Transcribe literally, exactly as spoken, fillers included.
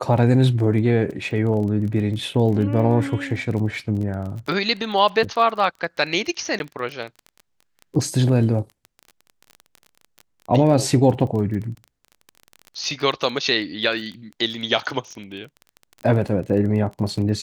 Karadeniz bölge şeyi olduydu, birincisi olduydu. Ben ona çok Hmm. şaşırmıştım ya. Öyle bir muhabbet vardı hakikaten. Neydi ki senin projen? Isıtıcılı eldiven. Ama ben sigorta koyduydum. Sigorta mı şey ya, elini yakmasın diye. Evet evet elimi yakmasın diye